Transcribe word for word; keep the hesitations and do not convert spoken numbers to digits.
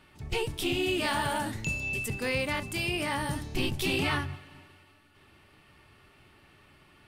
Pekia, it's a great idea. Pekia.